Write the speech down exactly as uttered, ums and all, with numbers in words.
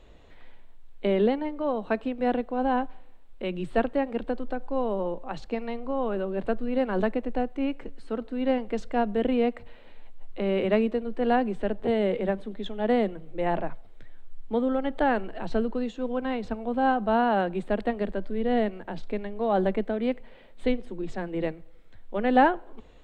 E, lehenengo jakin beharrekoa da, e, gizartean gertatutako azkenengo edo gertatu diren aldaketetatik sortu diren kezka berriek e, eragiten dutela gizarte erantzunkizunaren beharra. Modul honetan, azalduko dizuguena izango da, ba, gizartean gertatu diren azkenengo aldaketa horiek zeintzuk izan diren. Honela,